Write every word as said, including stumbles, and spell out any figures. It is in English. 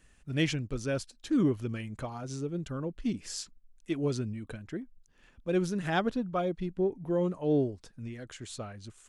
The nation possessed two of the main causes of internal peace. It was a new country, but it was inhabited by a people grown old in the exercise of